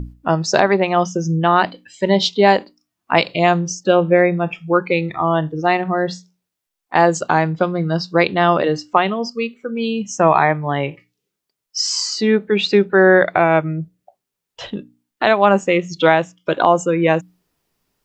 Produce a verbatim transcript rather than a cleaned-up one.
Um, so everything else is not finished yet. I am still very much working on Design a Horse. As I'm filming this right now, it is finals week for me, so I'm like super, super, um, I don't want to say stressed, but also, yes,